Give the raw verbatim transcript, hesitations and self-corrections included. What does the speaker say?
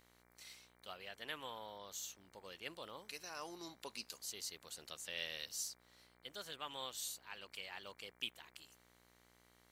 Todavía tenemos un poco de tiempo, ¿no? Queda aún un poquito. Sí, sí, pues entonces... Entonces vamos a lo que, a lo que pita aquí.